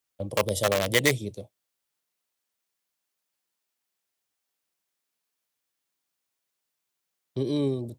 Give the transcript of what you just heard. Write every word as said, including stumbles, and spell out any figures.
Yang profesional aja deh gitu. Mhm,